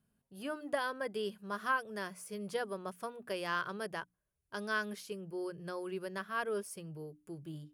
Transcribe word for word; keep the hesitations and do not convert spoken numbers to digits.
ꯌꯨꯝꯗ ꯑꯃꯗꯤ ꯃꯍꯥꯛꯅ ꯁꯤꯟꯖꯕ ꯃꯐꯝ ꯀꯌꯥ ꯑꯃꯗ ꯑꯉꯥꯡꯁꯤꯡꯕꯨ ꯅꯧꯔꯤꯕ ꯅꯍꯥꯔꯣꯜꯁꯤꯡꯕꯨ ꯄꯨꯕꯤ꯫